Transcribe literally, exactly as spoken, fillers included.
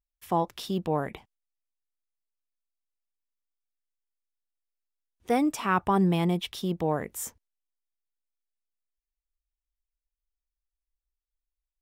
Default keyboard. Then tap on Manage Keyboards.